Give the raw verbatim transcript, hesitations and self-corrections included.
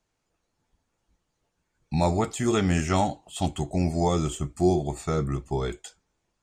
Ma voiture et mes gens sont au convoi de ce pauvre faible poète.